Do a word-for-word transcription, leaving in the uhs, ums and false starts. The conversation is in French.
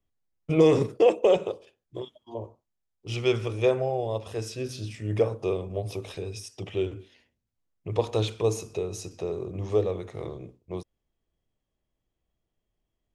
Non, non, non. Je vais vraiment apprécier si tu gardes euh, mon secret, s'il te plaît. Ne partage pas cette, euh, cette euh, nouvelle avec euh, nos